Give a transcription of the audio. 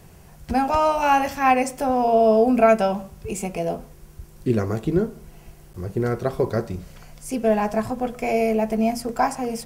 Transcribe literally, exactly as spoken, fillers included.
Vengo a dejar esto un rato y se quedó. ¿Y la máquina? La máquina la trajo Katy. Sí, pero la trajo porque la tenía en su casa y es